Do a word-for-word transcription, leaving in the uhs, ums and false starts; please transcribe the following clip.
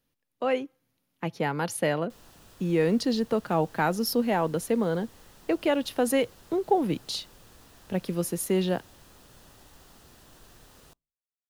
Oi, aqui é a Marcela e antes de tocar o caso surreal da semana, eu quero te fazer um convite para que você seja